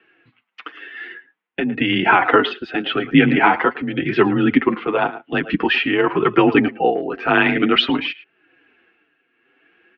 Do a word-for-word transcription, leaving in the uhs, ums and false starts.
indie hackers, essentially. The indie hacker community is a really good one for that. Like, people share what they're building all the time, and there's so much